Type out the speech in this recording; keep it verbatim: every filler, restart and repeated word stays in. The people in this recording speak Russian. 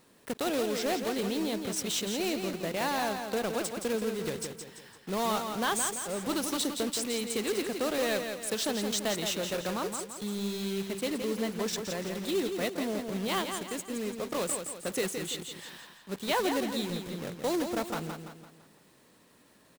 которые уже более-менее посвящены благодаря той работе, которую вы ведете. Но нас будут слушать в том числе и те люди, которые совершенно не читали еще «Аллергоманс» и хотели бы узнать больше про аллергию, поэтому у меня соответственный вопрос, соответствующий. Вот я в аллергии, например, полный профан.